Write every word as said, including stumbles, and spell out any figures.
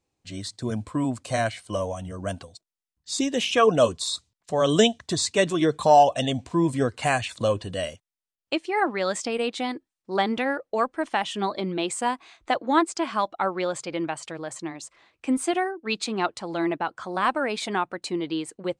to improve cash flow on your rentals. See the show notes for a link to schedule your call and improve your cash flow today. If you're a real estate agent, lender, or professional in Mesa that wants to help our real estate investor listeners, consider reaching out to learn about collaboration opportunities with